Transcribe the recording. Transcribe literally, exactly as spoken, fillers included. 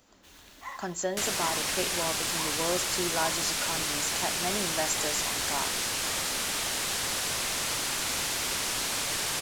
Concerns about a trade war between the world's two largest economies kept many investors on guard.